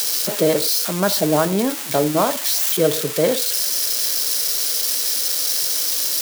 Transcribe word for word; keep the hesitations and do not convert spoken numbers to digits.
Sud-est amb Macedònia del Nord i el sud-est